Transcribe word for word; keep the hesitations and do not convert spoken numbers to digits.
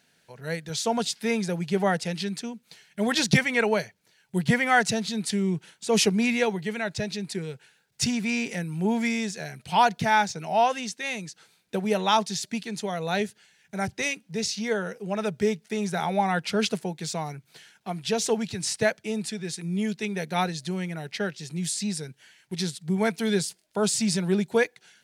right? There's so much things that we give our attention to, and we're just giving it away. We're giving our attention to social media. We're giving our attention to T V and movies and podcasts and all these things that we allow to speak into our life. And I think this year, one of the big things that I want our church to focus on, um, just so we can step into this new thing that God is doing in our church, this new season, which is we went through this first season really quick.